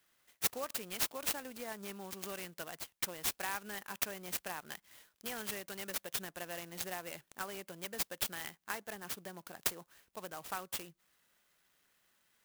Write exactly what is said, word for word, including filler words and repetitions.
Skôr či neskôr sa ľudia nemôžu zorientovať, čo je správne a čo je nesprávne. Nielenže je to nebezpečné pre verejné zdravie, ale je to nebezpečné aj pre našu demokraciu, povedal Fauci.